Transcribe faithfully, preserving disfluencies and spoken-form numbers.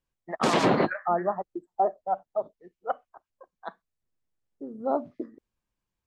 اه اه الواحد بيتحرك بالظبط.